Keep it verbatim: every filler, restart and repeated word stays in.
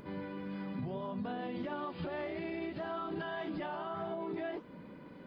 我们要飞到那遥远。